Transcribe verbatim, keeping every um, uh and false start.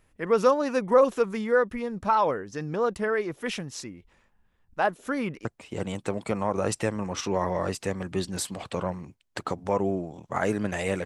It was only the growth of the European powers and military efficiency that freed. يعني انت ممكن النهارده عايز تعمل مشروع او عايز تعمل بيزنس محترم تكبره عيل من عيالك